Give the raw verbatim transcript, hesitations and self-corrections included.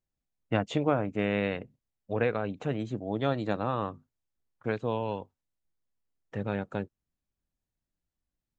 야, 친구야, 이제 올해가 이천이십오 년이잖아. 그래서 내가 약간,